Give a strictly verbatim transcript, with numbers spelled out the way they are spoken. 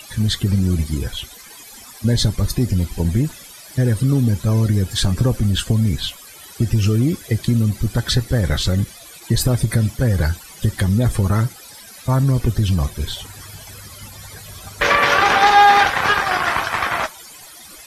τέχνης και δημιουργίας. Μέσα από αυτή την εκπομπή ερευνούμε τα όρια της ανθρώπινης φωνής και τη ζωή εκείνων που τα ξεπέρασαν και στάθηκαν πέρα και καμιά φορά πάνω από τις νότες.